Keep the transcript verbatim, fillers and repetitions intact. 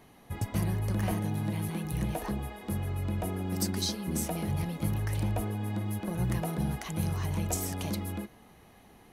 タロットカードの占いによれば、美しい娘は涙に暮れ、愚か者は金を払い続ける。